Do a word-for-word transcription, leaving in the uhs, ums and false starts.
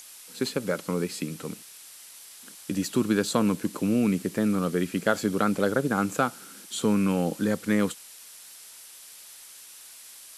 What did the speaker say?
se si avvertono dei sintomi. I disturbi del sonno più comuni che tendono a verificarsi durante la gravidanza sono le apnee